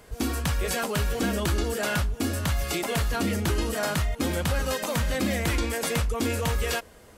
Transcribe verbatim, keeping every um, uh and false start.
que se ha vuelto una locura y tú estás bien dura. No me puedo contener, dime si conmigo quieras.